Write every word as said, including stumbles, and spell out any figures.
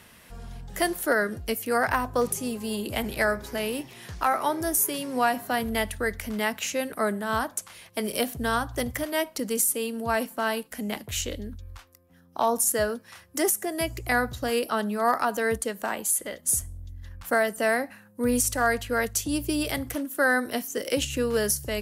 Confirm if your Apple T V and AirPlay are on the same Wi-Fi network connection or not, and if not, then connect to the same Wi-Fi connection. Also, disconnect AirPlay on your other devices. Further, restart your T V and confirm if the issue is fixed.